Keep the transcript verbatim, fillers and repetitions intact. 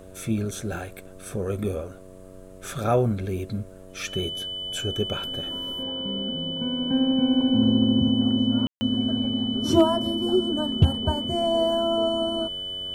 feels like for a girl. Frauenleben steht zur Debatte. Yo adivino el parpadeo